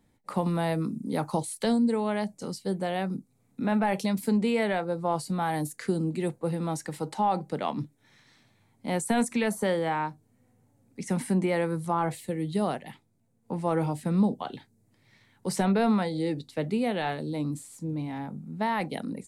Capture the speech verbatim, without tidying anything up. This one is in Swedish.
Kommer jag kosta under året och så vidare. Men verkligen fundera över vad som är ens kundgrupp och hur man ska få tag på dem. Eh, sen skulle jag säga, liksom fundera över varför du gör det. Och vad du har för mål. Och sen behöver man ju utvärdera längs med vägen.